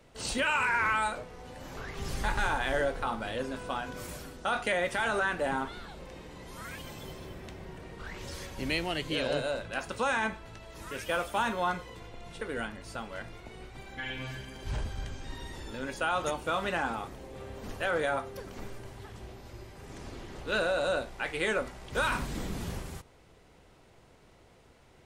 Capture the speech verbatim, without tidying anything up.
Haha, aerial combat, isn't it fun? Okay, try to land down. You may want to heal. Uh, that's the plan. Just gotta find one. Should be around here somewhere. Lunar style, don't fail me now. There we go. Uh, I can hear them. Ah!